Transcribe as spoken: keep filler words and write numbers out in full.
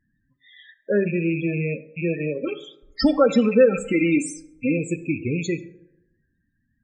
öldürüldüğünü görüyoruz. Çok acılı ve öfkeliyiz. Ne yazık ki genciz.